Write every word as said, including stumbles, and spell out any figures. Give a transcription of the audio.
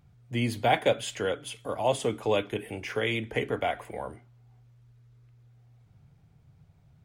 These backup strips are also collected in trade paperback form.